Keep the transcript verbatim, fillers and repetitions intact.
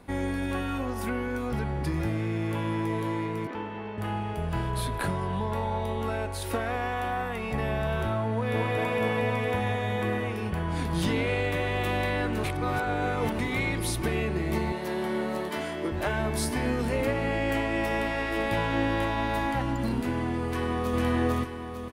through the day. So come on, let's find our way. Yeah, and the cloud keeps spinning, but I'm still here.